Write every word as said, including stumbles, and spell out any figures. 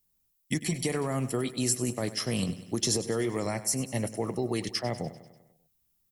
You could get around very easily by train, which is a very relaxing and affordable way to travel.